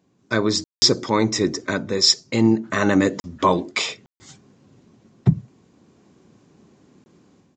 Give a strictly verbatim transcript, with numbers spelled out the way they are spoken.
I was disappointed at this inanimate bulk.